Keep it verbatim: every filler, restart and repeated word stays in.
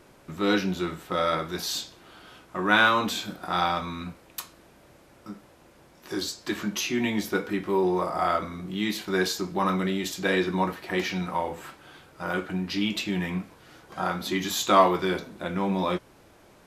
versions of uh, this around. Um, there's different tunings that people um, use for this. The one I'm going to use today is a modification of an open G tuning. Um, so you just start with a, a normal open